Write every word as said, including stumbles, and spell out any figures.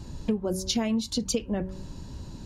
was changed to techno